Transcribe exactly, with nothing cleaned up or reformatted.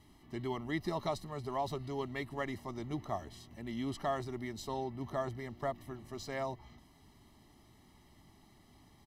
They're doing retail customers. They're also doing make ready for the new cars. Any used cars that are being sold, new cars being prepped for, for sale.